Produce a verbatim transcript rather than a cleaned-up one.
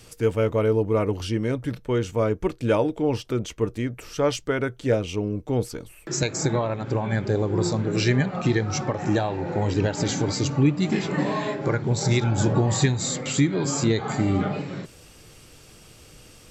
O P S D vai agora elaborar o regimento e depois vai partilhá-lo com os restantes partidos, à espera que haja um consenso. Segue-se agora, naturalmente, a elaboração do regimento, que iremos partilhá-lo com as diversas forças políticas, para conseguirmos o consenso possível, se é que